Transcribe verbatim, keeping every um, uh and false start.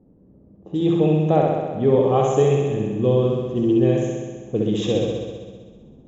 T. Hong Tat, Yeo Ah Seng and Low Jimenez Felicia.